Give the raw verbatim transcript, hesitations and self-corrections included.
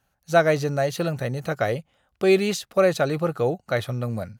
जागायजेन्नाय सोलोंथायनि थाखाय पैरिश फरायसालिफोरखौ गायसनदोंमोन।